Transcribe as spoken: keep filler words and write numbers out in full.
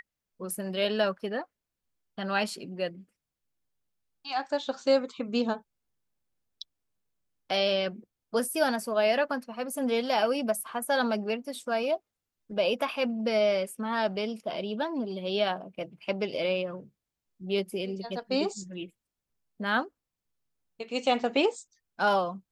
وسندريلا وكده، كانوا عشق بجد. ايه اكتر شخصية بتحبيها؟ آه بصي، وانا صغيرة كنت بحب سندريلا قوي، بس حاسة لما كبرت شوية بقيت احب آه، اسمها بيل تقريبا، اللي هي كانت بتحب القراية وبيوتي، اللي بيوتي اند كانت ذا بتلبس بيست. البريف. نعم. بيوتي اند ذا بيست. اه.